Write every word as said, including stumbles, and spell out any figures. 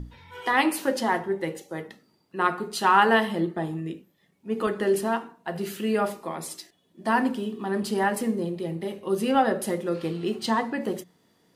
Thanks for chat with expert నాకు చాలా help అయింది. మీకు తెలుసా, అది ఫ్రీ ఆఫ్ కాస్ట్. దానికి మనం చేయాల్సింది ఏంటి అంటే ఒజీవా వెబ్సైట్లోకి వెళ్ళి చాట్ విత్ ఎక్స్